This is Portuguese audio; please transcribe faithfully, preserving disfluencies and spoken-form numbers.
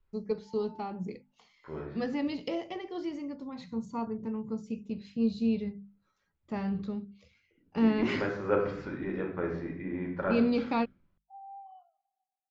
do que a pessoa está a dizer. Pois. Mas é, mesmo, é, é naqueles dias em que eu estou mais cansada, então não consigo tipo, fingir tanto. E, uh, e começas a perceber, e, e, e, e, e a minha cara